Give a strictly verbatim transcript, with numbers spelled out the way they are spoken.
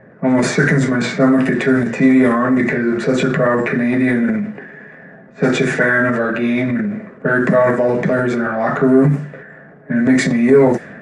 almost sickens my stomach to turn the T V on because I'm such a proud Canadian and such a fan of our game and very proud of all the players in our locker room, and it makes me ill.